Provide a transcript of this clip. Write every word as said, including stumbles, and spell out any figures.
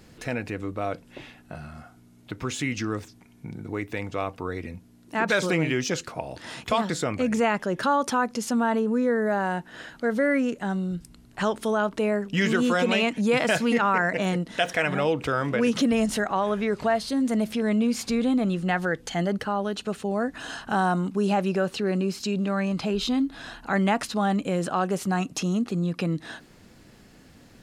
tentative about uh, the procedure of the way things operate. And Absolutely. The best thing to do is just call. Talk yeah, to somebody. Exactly. Call, talk to somebody. We are uh, we're very um, helpful out there. User-friendly? An- yes, we are. And that's kind of an uh, old term. But we can answer all of your questions. And if you're a new student and you've never attended college before, um, we have you go through a new student orientation. Our next one is August nineteenth, and you can